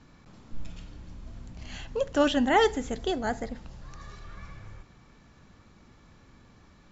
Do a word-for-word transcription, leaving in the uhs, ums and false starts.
мне тоже нравится сергей лазарев